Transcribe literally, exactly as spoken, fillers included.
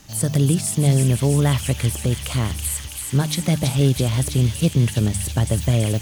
are the least known of all Africa's big cats. Much of their behaviour has been hidden from us by the veil of